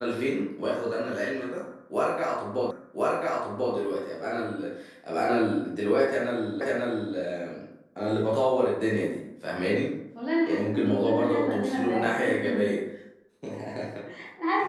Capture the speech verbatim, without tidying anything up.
ألفين وآخد أنا العلم ده وأرجع أطبّقه وأرجع أطبّقه دلوقتي، أبقى أنا ال أبقى أنا ال دلوقتي أنا ال أنا ال أنا اللي باطوّر الدنيا دي، فاهماني؟ والله أنا يعني حاسة ممكن الموضوع الموضوع ده برضه حلو إن تبُصّي إحنا له من نعمل ناحية كده. إيجابية. أنا حاسة